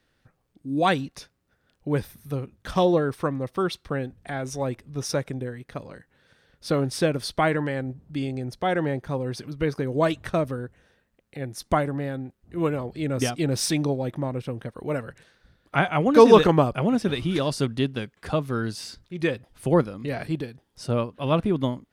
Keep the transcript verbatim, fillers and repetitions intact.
white with the color from the first print as like the secondary color. So instead of Spider-Man being in Spider-Man colors, it was basically a white cover and Spider-Man, well, no, in a yeah. in a single like monotone cover, whatever. I, I want to go look that, them up. I want to say that he also did the covers. He did for them. Yeah, he did. So a lot of people don't